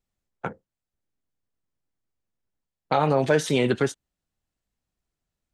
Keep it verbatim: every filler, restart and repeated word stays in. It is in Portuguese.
Ah, não, vai sim. Aí depois